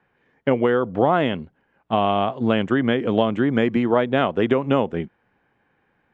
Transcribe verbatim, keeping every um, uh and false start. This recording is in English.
and where Brian uh, Landry may, Laundrie may be right now. They don't know. They